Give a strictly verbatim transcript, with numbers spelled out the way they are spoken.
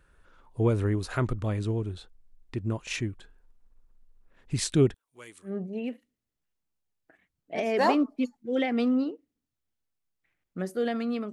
or whether he was hampered by his orders, did not shoot. He stood wavering. نضيف آه، بالظبط. بنتي مسؤولة مني مسؤولة مني من